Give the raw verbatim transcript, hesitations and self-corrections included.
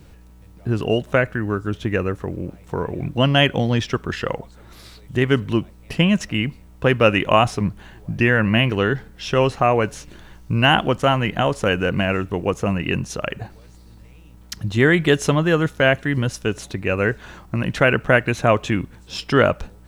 his old factory workers together for for a one-night-only stripper show. David Blutansky, played by the awesome Darren Mangler, shows how it's not what's on the outside that matters, but what's on the inside. Jerry gets some of the other factory misfits together when they try to practice how to strip